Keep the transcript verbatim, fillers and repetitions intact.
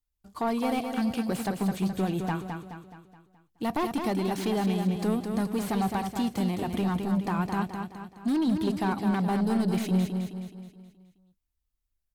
cogliere anche questa conflittualità. La pratica dell'affidamento, da cui siamo partite nella prima puntata, non implica un abbandono definitivo.